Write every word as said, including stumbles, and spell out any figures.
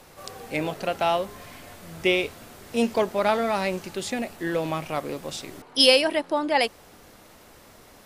Hemos tratado de incorporarlo a las instituciones lo más rápido posible. Y ellos responden a la